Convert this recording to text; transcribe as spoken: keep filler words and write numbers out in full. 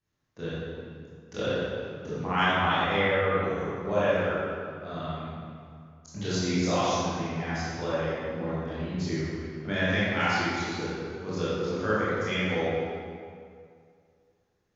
the the the mile high air or whatever, um, just the exhaustion of being asked to play more than they need to. I mean, I think last week's just a was a was a perfect example.